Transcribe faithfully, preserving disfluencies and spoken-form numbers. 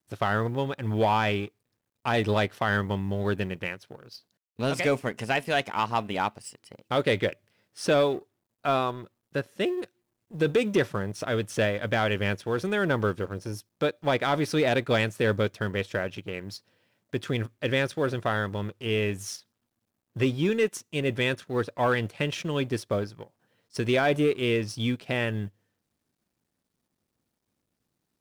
the Fire Emblem and why I like Fire Emblem more than Advance Wars. Let's okay. go for it, because I feel like I'll have the opposite take. Okay, good. So, um, the thing, the big difference, I would say, about Advance Wars, and there are a number of differences, but, like, obviously, at a glance, they are both turn-based strategy games. Between Advance Wars and Fire Emblem is the units in Advance Wars are intentionally disposable. So the idea is you can